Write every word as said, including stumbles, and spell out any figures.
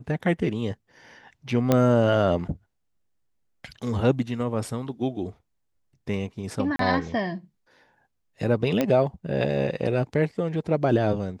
Tem a carteirinha de uma um hub de inovação do Google que tem aqui em Que São Paulo. massa! Era bem legal. É, era perto de onde eu trabalhava antes.